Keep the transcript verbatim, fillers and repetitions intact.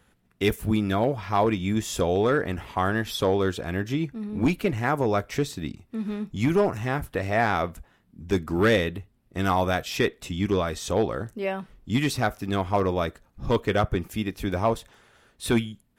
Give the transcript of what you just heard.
if we know how to use solar and harness solar's energy, mm-hmm. we can have electricity. Mm-hmm. You don't have to have the grid and all that shit to utilize solar. Yeah. You just have to know how to like hook it up and feed it through the house. So y-